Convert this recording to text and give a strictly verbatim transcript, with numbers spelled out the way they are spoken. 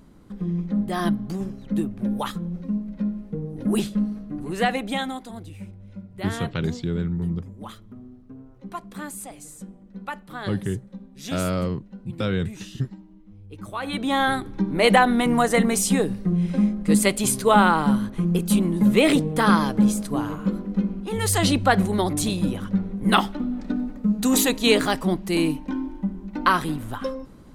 D'un bout de bois. Oui, vous avez bien entendu. Desapareció del mundo. Pas de princesse, pas de prince. Ok. Juste uh, une bûche. Et croyez bien, mesdames, mesdemoiselles, messieurs, que cette histoire est une véritable histoire. Il ne s'agit pas de vous mentir. Non. Tout ce qui est raconté arriva.